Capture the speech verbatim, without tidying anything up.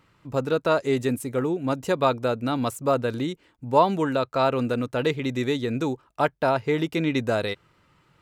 ಭದ್ರತಾ ಏಜೆನ್ಸಿಗಳು ಮಧ್ಯ ಬಾಗ್ದಾದ್ನ ಮಸ್ಬಾದಲ್ಲಿ ಬಾಂಬ್ ಉಳ್ಳ ಕಾರೊಂದನ್ನು ತಡೆಹಿಡಿದಿವೆ ಎಂದು ಅಟ್ಟಾ ಹೇಳಿಕೆ ನೀಡಿದ್ದಾರೆ.